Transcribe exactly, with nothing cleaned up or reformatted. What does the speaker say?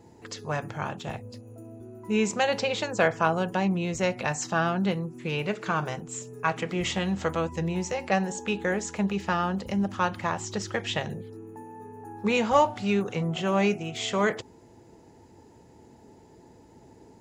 web project. These meditations are followed by music as found in Creative Commons. Attribution for both the music and the speakers can be found in the podcast description. We hope you enjoy these short